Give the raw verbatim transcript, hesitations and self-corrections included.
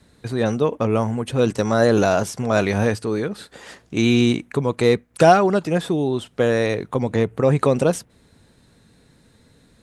Estudiando, hablamos mucho del tema de las modalidades de estudios y como que cada uno tiene sus pe- como que pros y contras.